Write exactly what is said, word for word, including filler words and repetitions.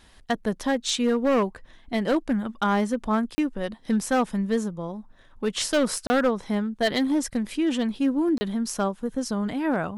At the touch she awoke, and opened up eyes upon Cupid, himself invisible, which so startled him that in his confusion he wounded himself with his own arrow.